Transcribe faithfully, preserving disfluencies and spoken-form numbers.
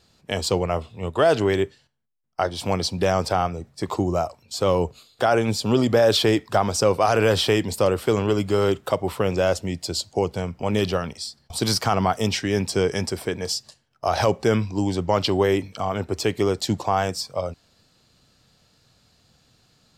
And so when I you know, graduated, I just wanted some downtime to, to cool out. So got in some really bad shape, got myself out of that shape and started feeling really good. A couple of friends asked me to support them on their journeys. So this is kind of my entry into, into fitness. Uh, helped them lose a bunch of weight, um, in particular, two clients. Uh,